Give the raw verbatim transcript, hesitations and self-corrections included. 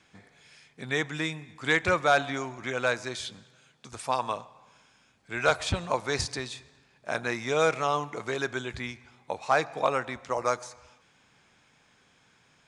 enabling greater value realization to the farmer, reduction of wastage, and a year-round availability of high-quality products